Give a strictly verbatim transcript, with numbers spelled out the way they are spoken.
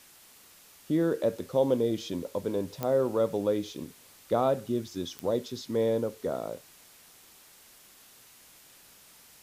Here, at the culmination of an entire revelation, God gives this righteous man of God